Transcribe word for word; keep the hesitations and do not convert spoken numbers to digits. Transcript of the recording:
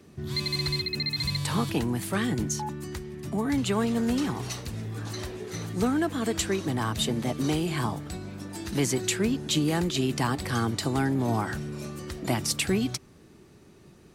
talking with friends, or enjoying a meal. Learn about a treatment option that may help. Visit treat g m g dot com to learn more. That's treat